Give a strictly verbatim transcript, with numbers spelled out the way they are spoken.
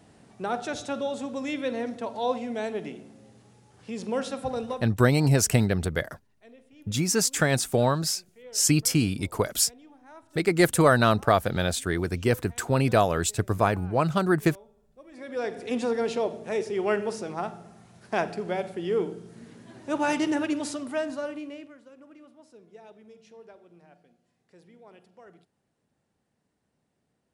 not just to those who believe in him, to all humanity. He's merciful and loving. And bringing his kingdom to bear. Jesus transforms, C T equips. Make a gift to our nonprofit ministry with a gift of twenty dollars to provide one hundred fifty... Nobody's going to be like, angels are going to show up. Hey, so you weren't Muslim, huh? Too bad for you. No, but I didn't have any Muslim friends, not any neighbors. Nobody was Muslim. Yeah, we made sure that wouldn't happen because we wanted to barbecue.